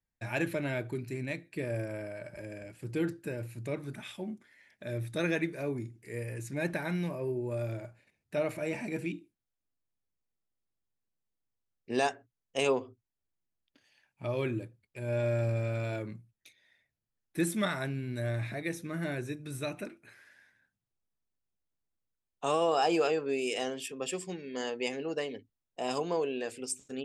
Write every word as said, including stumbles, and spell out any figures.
عارف انا كنت هناك، آه، آه، فطرت فطار بتاعهم. آه، فطار غريب قوي. آه، سمعت عنه او آه، تعرف اي حاجة فيه؟ لا، ايه هو؟ هقول لك. آه، تسمع عن حاجة اسمها زيت بالزعتر؟ اه، ايوه ايوه، بي... انا شو بشوفهم آه، بيعملوه دايما. آه، هما والفلسطينيين